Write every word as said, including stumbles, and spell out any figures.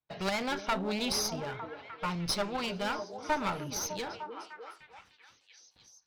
plena fa bullícia, panxa buida fa malícia.